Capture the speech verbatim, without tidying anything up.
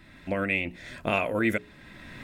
learning uh, or even